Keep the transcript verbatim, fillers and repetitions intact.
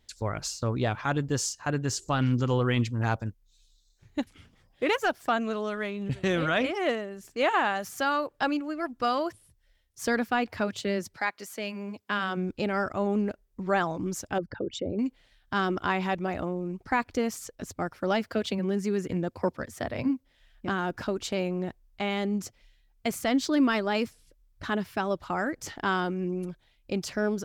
for us. So yeah, how did this how did this fun little arrangement happen? It is a fun little arrangement. Right? It is. Yeah. So, I mean, we were both certified coaches practicing um, in our own realms of coaching. Um, I had my own practice, Spark for Life Coaching, and Lindsay was in the corporate setting, yep. uh, coaching. And essentially my life kind of fell apart um, in terms